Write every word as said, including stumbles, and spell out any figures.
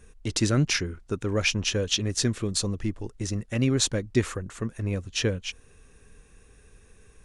It is untrue that the Russian Church in its influence on the people is in any respect different from any other church.